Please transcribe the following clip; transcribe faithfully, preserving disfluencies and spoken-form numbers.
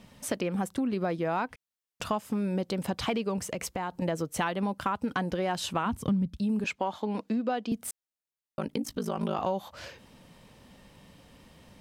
Außerdem hast du, lieber Jörg, getroffen mit dem Verteidigungsexperten der Sozialdemokraten Andreas Schwarz und mit ihm gesprochen über die Z- und insbesondere auch